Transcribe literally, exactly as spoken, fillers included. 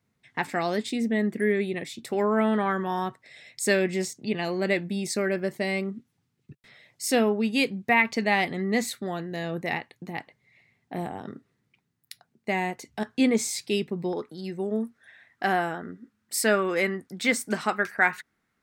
After all that she's been through, you know, she tore her own arm off, so just, you know, let it be sort of a thing. So we get back to that in this one, though, that, that, um, that uh, inescapable evil. Um, so, and just the hovercraft